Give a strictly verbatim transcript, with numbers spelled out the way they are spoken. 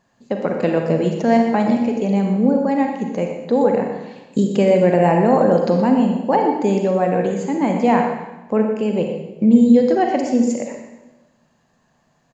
Eh, Porque lo que he visto de España es que tiene muy buena arquitectura y que de verdad lo, lo toman en cuenta y lo valorizan allá. Porque ve, ni yo te voy a ser sincera.